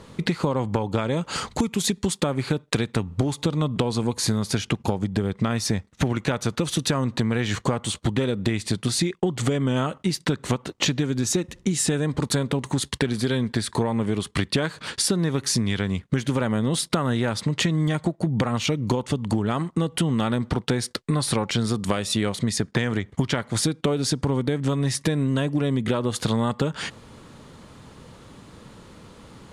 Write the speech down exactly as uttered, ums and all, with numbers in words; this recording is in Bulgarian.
хора в България, които си поставиха трета бустерна доза ваксина срещу ковид деветнайсет. В публикацията в социалните мрежи, в която споделят действието си, от В М А изтъкват, че деветдесет и седем процента от хоспитализираните с коронавирус при тях са невакцинирани. Междувременно стана ясно, че няколко бранша готвят голям национален протест, насрочен за двадесет и осми септември. Очаква се той да се проведе в дванадесетте най-големи града в страната